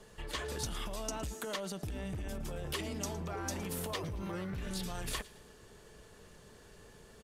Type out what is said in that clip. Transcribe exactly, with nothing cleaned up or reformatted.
There's a whole lot of girls up in here, but ain't nobody fuck with my bitch, my